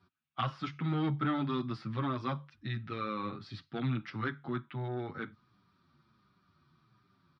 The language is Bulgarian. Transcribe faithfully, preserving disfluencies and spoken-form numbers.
Аз също мога, примерно, да, да се върна назад и да си спомня човек, който е